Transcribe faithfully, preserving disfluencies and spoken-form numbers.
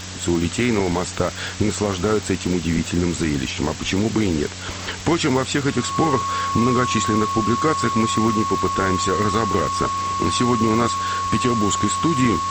у Литейного моста и наслаждаются этим удивительным зрелищем. А почему бы и нет? Впрочем, во всех этих спорах, многочисленных публикациях мы сегодня попытаемся разобраться. Сегодня у нас в петербургской студии